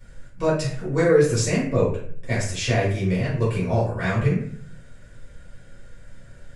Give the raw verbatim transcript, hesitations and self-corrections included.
"But where is the sand boat?" asked the Shaggy Man, looking all around him.